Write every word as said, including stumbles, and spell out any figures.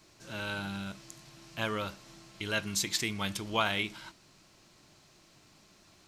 uh, error eleven sixteen went away.